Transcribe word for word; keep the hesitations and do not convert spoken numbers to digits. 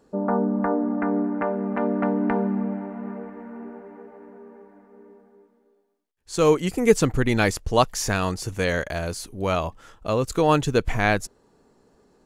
So you can get some pretty nice pluck sounds there as well. Uh, let's go on to the pads.